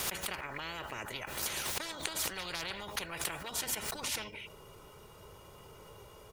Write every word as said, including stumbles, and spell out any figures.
nuestra amada patria. Juntos lograremos que nuestras voces se escuchen